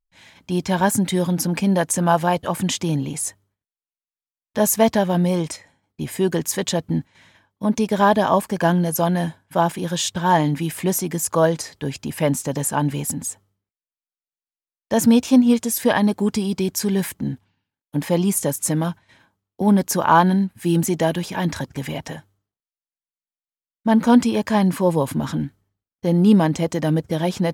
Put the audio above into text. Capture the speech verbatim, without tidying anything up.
die Terrassentüren zum Kinderzimmer weit offen stehen ließ. Das Wetter war mild, die Vögel zwitscherten, und die gerade aufgegangene Sonne warf ihre Strahlen wie flüssiges Gold durch die Fenster des Anwesens. Das Mädchen hielt es für eine gute Idee zu lüften und verließ das Zimmer, ohne zu ahnen, wem sie dadurch Eintritt gewährte. Man konnte ihr keinen Vorwurf machen, denn niemand hätte damit gerechnet,